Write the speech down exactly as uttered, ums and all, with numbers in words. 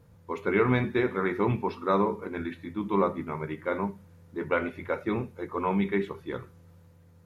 Posteriormente realizó un postgrado en el Instituto Latinoamericano de Planificación Económica y Social.